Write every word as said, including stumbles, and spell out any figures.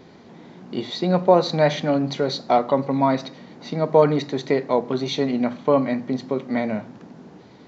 If Singapore's national interests are compromised Singapore needs to state our position in A firm and principled manner